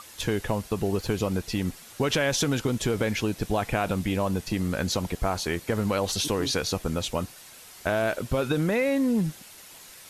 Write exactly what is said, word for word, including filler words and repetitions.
too comfortable with who's on the team, which I assume is going to eventually lead to Black Adam being on the team in some capacity, given what else the story sets up in this one. Uh, but the main